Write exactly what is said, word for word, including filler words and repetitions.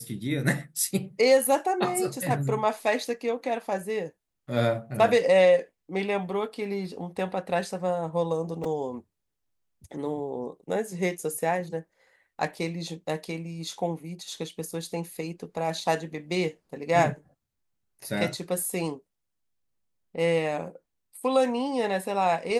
dia, né? Sim, mais ou Exatamente, sabe, para menos. uma festa que eu quero fazer. É, Sabe, é. é, me lembrou que ele, um tempo atrás estava rolando no, no, nas redes sociais, né? Aqueles, aqueles convites que as pessoas têm feito para chá de bebê, tá Hum, ligado? Que é certo. tipo assim, é, fulaninha, né? Sei lá,